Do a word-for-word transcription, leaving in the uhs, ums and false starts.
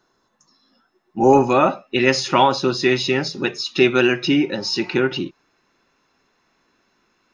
Moreover, it has strong associations with stability and security.